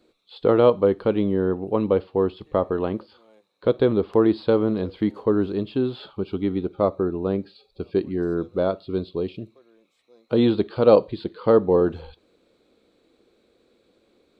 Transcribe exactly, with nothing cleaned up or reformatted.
Start out by cutting your one by fours to proper length. Cut them to forty-seven and three quarters inches, which will give you the proper length to fit your bats of insulation. I used a cutout piece of cardboard